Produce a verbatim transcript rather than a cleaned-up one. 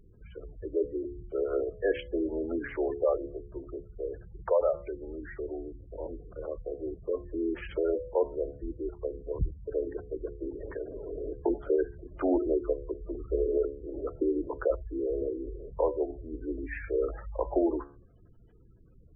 egy egész estény műsort állítottunk össze. Karácsonyi műsorunk van, tehát azóta, és adventi időszakban rengeteget énekelünk. Turnékat szoktunk a téli vakáció elején, azon kívül is a kórus